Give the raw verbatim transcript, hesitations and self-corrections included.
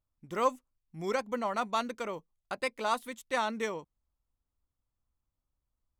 ਧਰੁਵ, ਮੂਰਖ ਬਣਾਉਣਾ ਬੰਦ ਕਰੋ ਅਤੇ ਕਲਾਸ ਵਿੱਚ ਧਿਆਨ ਦਿਓ!